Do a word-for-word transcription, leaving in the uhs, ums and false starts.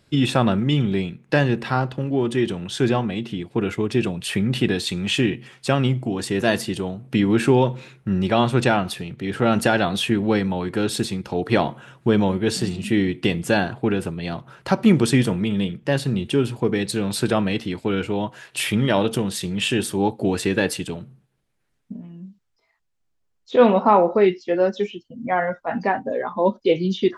意义上的命令，但是它通过这种社交媒体或者说这种群体的形式，将你裹挟在其中。比如说，嗯，你刚刚说家长群，比如说让家长去为某一个事情投票，为某一个事情去点赞或者怎么样，它并不是一种命令，但是你就是会被这种社交媒体或者说群聊的这种形式所裹挟在其中。嗯，这种的话我会觉得就是挺让人反感的，然后点进去